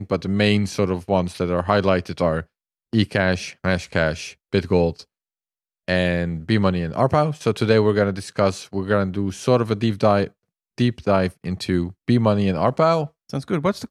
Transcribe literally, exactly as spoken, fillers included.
but the main sort of ones that are highlighted are eCash, Hashcash, BitGold, and B-Money and A R P A U. So today we're going to discuss, we're going to do sort of a deep dive, deep dive into B-Money and A R P A U. Sounds good. What's the